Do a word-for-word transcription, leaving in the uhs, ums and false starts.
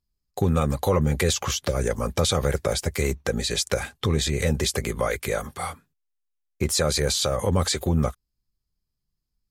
Kunnan kolmen keskustaajaman tasavertaista kehittämisestä tulisi entistäkin vaikeampaa. Itse asiassa omaksi kunnaksi